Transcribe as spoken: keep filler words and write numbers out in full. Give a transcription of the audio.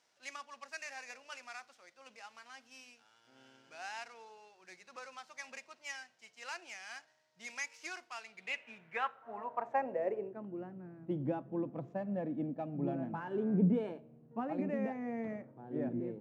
lima puluh persen dari harga rumah lima ratus, oh itu lebih aman lagi. Hmm. Baru, udah gitu baru masuk yang berikutnya. Cicilannya di make sure paling gede tiga puluh persen dari income bulanan. tiga puluh persen dari income bulanan. Paling gede. Paling, paling gede. Paling iya. gede.